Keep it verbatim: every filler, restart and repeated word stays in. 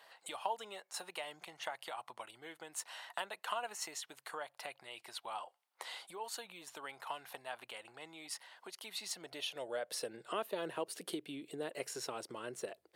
You're holding it so the game can track your upper body movements, and it kind of assists with correct technique as well. You also use the Rincon for navigating menus, which gives you some additional reps and I found helps to keep you in that exercise mindset.